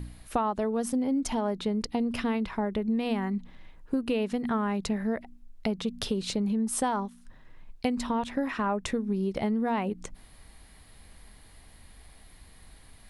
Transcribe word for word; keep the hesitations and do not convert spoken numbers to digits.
Father was an intelligent and kind-hearted man who gave an eye to her education himself and taught her how to read and write.